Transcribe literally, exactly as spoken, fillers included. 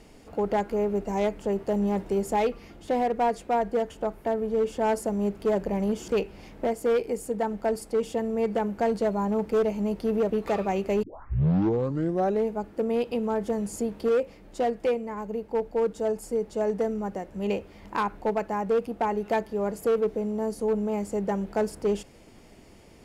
कोटा के विधायक चैतन्य देसाई, शहर भाजपा अध्यक्ष डॉक्टर विजय शाह समेत के अग्रणी थे। वैसे इस दमकल स्टेशन में दमकल जवानों के रहने की व्यवस्था करवाई गई। आने वाले वक्त में इमरजेंसी के चलते नागरिकों को जल्द से जल्द मदद मिले। आपको बता दें कि पालिका की ओर से विभिन्न जोन में ऐसे दमकल स्टेशन